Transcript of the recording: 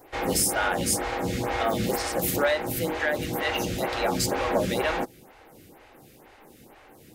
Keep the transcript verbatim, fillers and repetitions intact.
this size. Um, this is a thread fin dragonfish, Echiostoma barbatum.